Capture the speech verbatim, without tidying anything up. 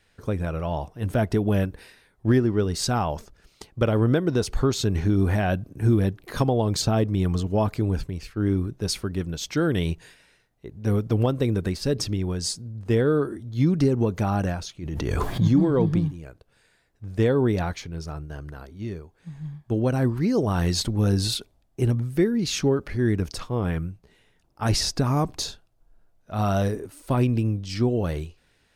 like that at all. In fact, it went really, really south. But I remember this person who had who had come alongside me and was walking with me through this forgiveness journey. The the one thing that they said to me was, "There, you did what God asked you to do. You were mm-hmm. obedient. Their reaction is on them, not you." Mm-hmm. But what I realized was, in a very short period of time, I stopped uh, finding joy